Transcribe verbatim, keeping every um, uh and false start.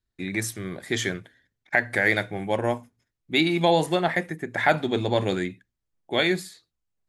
الجسم خشن، حك عينك من بره، بيبوظ لنا حته التحدب اللي بره دي. كويس.